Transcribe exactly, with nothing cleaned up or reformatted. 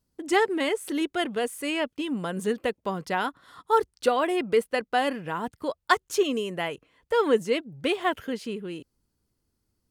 جب میں سلیپر بس سے اپنی منزل تک پہنچا اور چوڑے بستر پر رات کو اچھی نیند آئی تو مجھے بے حد خوشی ہوئی۔